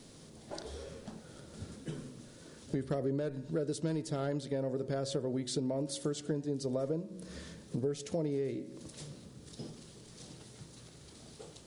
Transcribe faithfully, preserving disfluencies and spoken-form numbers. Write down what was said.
We've probably med- read this many times, again, over the past several weeks and months. First Corinthians eleven, verse twenty-eight.